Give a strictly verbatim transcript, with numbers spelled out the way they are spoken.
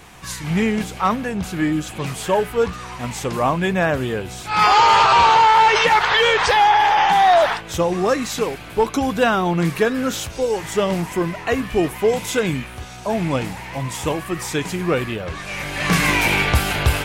News and interviews from Salford and surrounding areas. Oh, you beauty! So lace up, buckle down and get in the Sports Zone from April fourteenth, only on Salford City Radio.